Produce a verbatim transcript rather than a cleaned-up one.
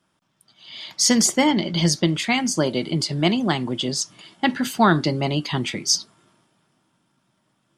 Since then it has been translated into many languages and performed in many countries.